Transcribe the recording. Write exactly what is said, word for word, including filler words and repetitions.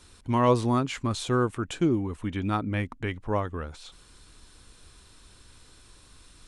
Tomorrow's lunch must serve for two if we do not make big progress.